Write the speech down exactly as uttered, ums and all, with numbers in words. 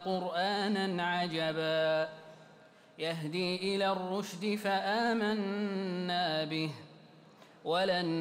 قرآنا عجبا يهدي إلى الرشد فآمنا به ولن